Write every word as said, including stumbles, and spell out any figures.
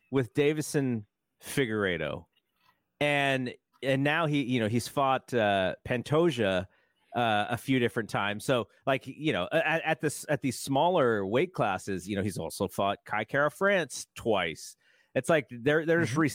with Deiveson Figueiredo, and and now he you know he's fought uh, Pantoja uh, a few different times. So like you know at, at this at these smaller weight classes, you know he's also fought Kai Kara France twice. It's like they're they're just re-